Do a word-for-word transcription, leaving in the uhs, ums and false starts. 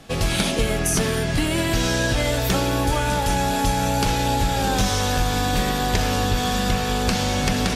It's a